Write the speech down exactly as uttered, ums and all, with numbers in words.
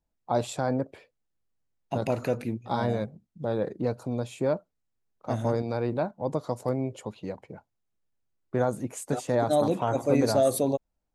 aşağı inip böyle, Aparkat gibi. Ha. aynen böyle yakınlaşıyor kafa Aha. oyunlarıyla. O da kafa oyununu çok iyi yapıyor. Biraz ikisi de şey Nabzını aslında alıp farklı kafayı sağa biraz. sola